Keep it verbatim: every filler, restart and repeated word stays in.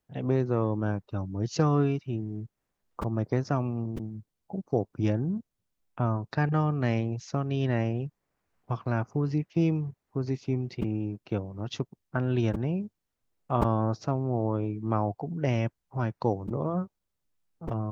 Hay bây giờ mà kiểu mới chơi thì có mấy cái dòng cũng phổ biến ở Canon này, Sony này, hoặc là Fujifilm. Fujifilm thì kiểu nó chụp ăn liền ấy. Ờ, xong rồi màu cũng đẹp, hoài cổ nữa. Ờ,